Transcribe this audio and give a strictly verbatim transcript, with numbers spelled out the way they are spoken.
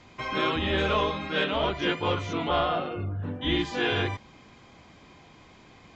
Me oyeron de noche por su mal y se